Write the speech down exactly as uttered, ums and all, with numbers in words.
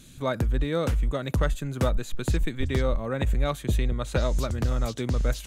like the video. If you've got any questions about this specific video or anything else you've seen in my setup, let me know and I'll do my best